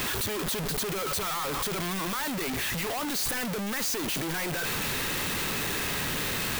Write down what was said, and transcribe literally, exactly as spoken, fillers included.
to, to, to, the, to, uh, to the mandate, you understand the message behind that.